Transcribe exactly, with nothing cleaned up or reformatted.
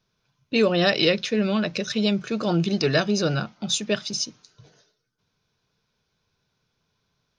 Peoria est actuellement la quatrième plus grande ville de l'Arizona en superficie.